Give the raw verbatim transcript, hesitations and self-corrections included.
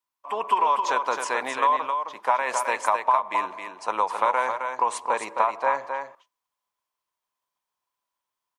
tuturor cetățenilor și care este capabil să le ofere prosperitate